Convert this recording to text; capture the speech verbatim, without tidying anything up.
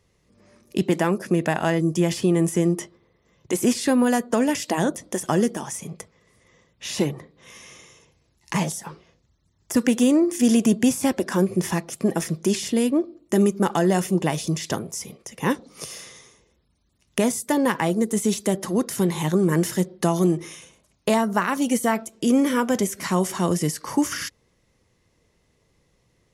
Ich bedanke mich bei allen, die erschienen sind. Das ist schon mal ein toller Start, dass alle da sind. Schön. Also, zu Beginn will ich die bisher bekannten Fakten auf den Tisch legen, damit wir alle auf dem gleichen Stand sind. Gell? Gestern ereignete sich der Tod von Herrn Manfred Dorn. Er war, wie gesagt, Inhaber des Kaufhauses Kufstein.